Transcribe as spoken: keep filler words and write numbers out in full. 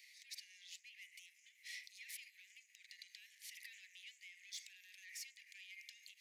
Justo de dos mil veintiuno ya figura un importe total cercano al millón de euros para la redacción del proyecto y